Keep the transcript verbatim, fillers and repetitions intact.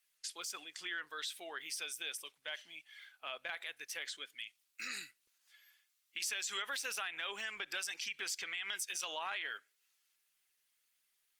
explicitly clear in verse four. He says this. Look back me, uh, back at the text with me. He says, whoever says I know him but doesn't keep his commandments is a liar.